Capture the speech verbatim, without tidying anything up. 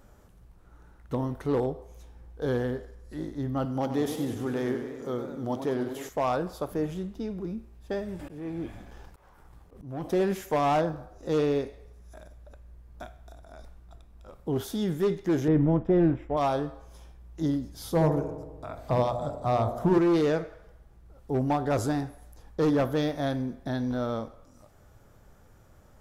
dans le clos. Et il m'a demandé si je voulais euh, monter le cheval. Ça fait, j'ai dit oui. J'ai, j'ai monté le cheval et euh, aussi vite que j'ai monté le cheval, il sort à, à courir au magasin et il y avait un, un, euh,